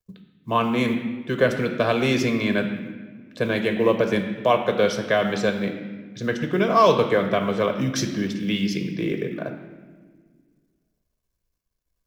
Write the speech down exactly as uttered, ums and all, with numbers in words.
Mä oon niin tykästynyt tähän leasingiin, että sen jälkeen kun lopetin palkkatöissä käymisen, niin esimerkiksi nykyinen autokin on tämmöisellä yksityis leasing-diilillä.